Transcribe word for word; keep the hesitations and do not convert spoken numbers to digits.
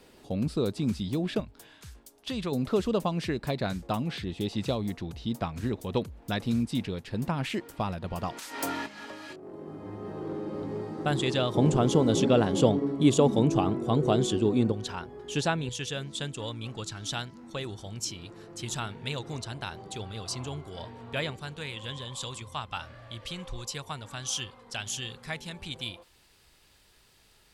红色竞技优胜。这种特殊的方式开展党史学习教育主题党日活动。来听记者陈大士发来的报道。伴随着红传颂的诗歌朗诵，一艘红船缓缓驶入运动场。十三名师生身着民国长衫，挥舞红旗，齐唱“没有共产党就没有新中国”。表演方队人人手举画板，以拼图切换的方式展示开天辟地。